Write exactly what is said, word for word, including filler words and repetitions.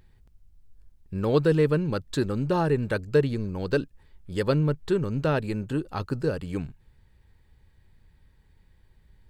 நோதலெவன் மற்று நொந்தாரென் றஃதறியுங் நோதல் எவன்மற்று நொந்தார் என்று அஃது அறியும்.